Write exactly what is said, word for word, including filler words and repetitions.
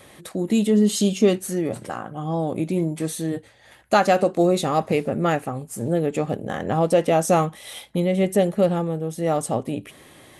土地就是稀缺资源啦，然后一定就是大家都不会想要赔本卖房子，那个就很难。然后再加上你那些政客他们都是要炒地皮，